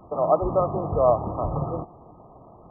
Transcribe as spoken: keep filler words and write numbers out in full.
そのアメリカの選手は、はい